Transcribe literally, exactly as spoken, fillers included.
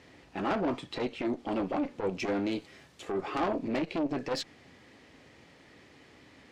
and I want to take you on a whiteboard journey through how making the desk